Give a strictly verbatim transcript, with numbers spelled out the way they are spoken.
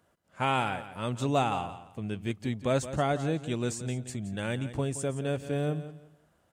Hi, I'm Jalal from the Victory Bus Project. You're listening to ninety point seven F M,